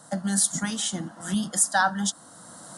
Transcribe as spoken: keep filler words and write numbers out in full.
administration re-established